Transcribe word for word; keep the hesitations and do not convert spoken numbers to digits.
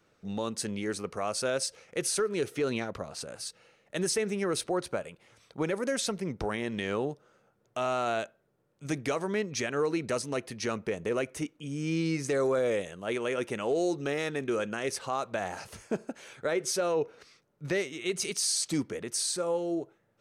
months and years of the process, it's certainly a feeling out process. And the same thing here with sports betting. Whenever there's something brand new, uh, the government generally doesn't like to jump in. They like to ease their way in, like like, like an old man into a nice hot bath, right? So they, it's it's stupid. It's so